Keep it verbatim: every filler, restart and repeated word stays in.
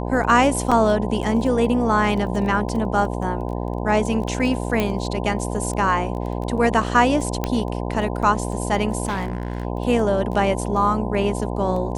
Her eyes followed the undulating line of the mountain above them, rising tree-fringed against the sky, to where the highest peak cut across the setting sun, haloed by its long rays of gold.